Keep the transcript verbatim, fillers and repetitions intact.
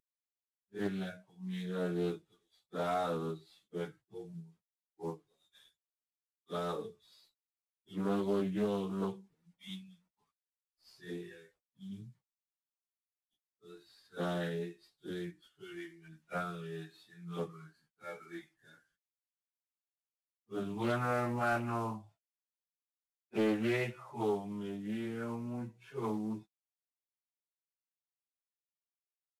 de la comida de otros lados, ver cómo por los lados, y luego yo lo combino con C aquí. Entonces ahí estoy experimentando y haciendo recetas ricas. Pues bueno, hermano, te dejo, me dio mucho gusto